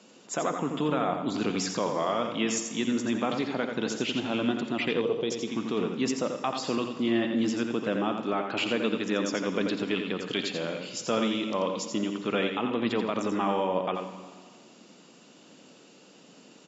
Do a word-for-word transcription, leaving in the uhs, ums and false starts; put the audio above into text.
Cała kultura uzdrowiskowa jest jednym z najbardziej charakterystycznych elementów naszej europejskiej kultury. Jest to absolutnie niezwykły temat. Dla każdego odwiedzającego będzie to wielkie odkrycie. Historii, o istnieniu której albo wiedział bardzo mało, albo